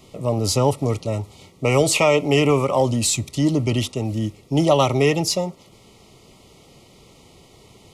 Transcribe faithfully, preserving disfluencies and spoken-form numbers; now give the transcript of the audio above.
van de zelfmoordlijn. Bij ons gaat het meer over al die subtiele berichten die niet alarmerend zijn,